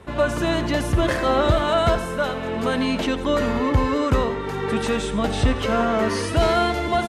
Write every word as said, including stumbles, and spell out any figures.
واسه جسم خستم، منی که غرور رو تو چشمات شکستم.